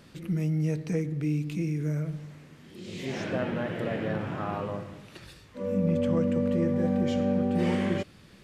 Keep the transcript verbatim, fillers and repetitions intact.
Menjetek békével. Istennek legyen hála. Én itt hagytok térdet, és akkor ti ott is.